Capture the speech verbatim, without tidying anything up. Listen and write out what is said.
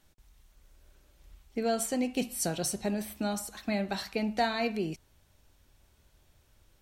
Ddi welson ni guto dros y penwythnos ac mae o'n fachgen da i fi.